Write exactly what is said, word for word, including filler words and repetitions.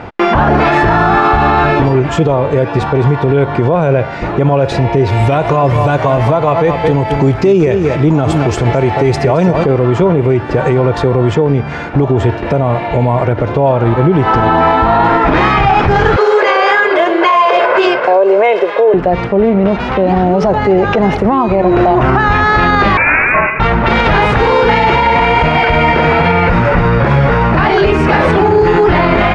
mul süda jättis päris mitu lööki vahele ja ma oleksin teis väga-väga-väga pettunud, kui teie linnast, kust on pärit Eesti ainuke Eurovisiooni võitja, ei oleks Eurovisiooni lugusid täna oma repertuaari lülitanud. Oli meeldiv kuulda, et volüüminuppi osati kenasti maha keerata.